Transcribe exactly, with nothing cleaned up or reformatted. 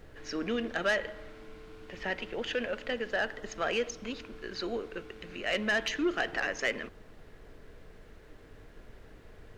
So, nun, aber das hatte ich auch schon öfter gesagt, es war jetzt nicht so wie ein Märtyrerdasein.